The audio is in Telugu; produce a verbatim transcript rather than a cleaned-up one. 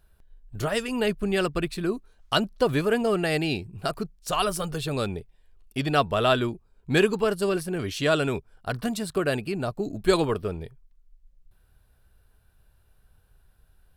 డ్రైవింగ్ నైపుణ్యాల పరీక్షలు అంత వివరంగా ఉన్నాయని నాకు చాలా సంతోషంగా ఉంది. ఇది నా బలాలు, మెరుగుపరచవలసిన విషయాలను అర్థం చేసుకోవడానికి నాకు ఉపయోగపడుతోంది.